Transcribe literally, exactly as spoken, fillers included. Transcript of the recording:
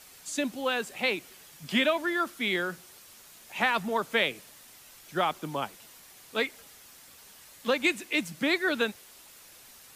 Simple as, hey, get over your fear, have more faith. Drop the mic. Like, like it's it's bigger than